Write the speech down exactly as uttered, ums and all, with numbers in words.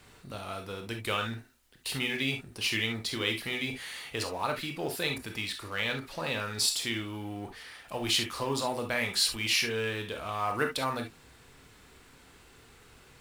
uh, the the gun community, the shooting two A community, is a lot of people think that these grand plans to, oh, we should close all the banks, we should uh, rip down the